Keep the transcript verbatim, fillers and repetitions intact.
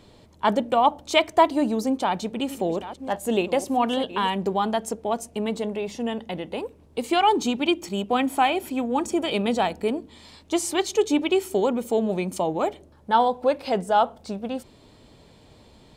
At the top, check that you're using ChatGPT four, that's the latest model and the one that supports image generation and editing. If you're on G P T three point five, you won't see the image icon. Just switch to G P T four before moving forward. Now a quick heads up, G P T